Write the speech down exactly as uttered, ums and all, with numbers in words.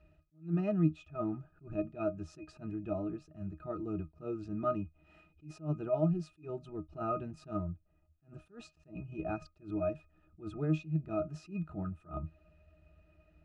When the man reached home, who had got the six hundred dollars and the cartload of clothes and money, he saw that all his fields were plowed and sown, and the first thing he asked his wife was where she had got the seed corn from.